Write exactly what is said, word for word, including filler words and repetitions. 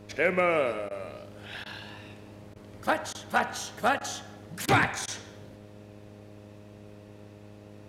Stimme! Quatsch, Quatsch, Quatsch, Quatsch!